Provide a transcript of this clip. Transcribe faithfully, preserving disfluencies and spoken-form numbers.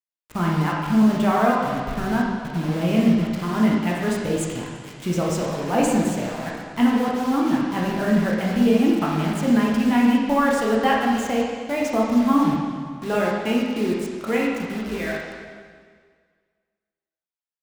Climb Mount Kilimanjaro, Annapurna, Himalayan, and Bhutan, and Everest Base Camp. She's also a licensed sailor and a Wharton alumna, having earned her M B A in finance in nineteen ninety-four. So with that, let me say, Grace, welcome home. Laura, thank you. It's great to be here.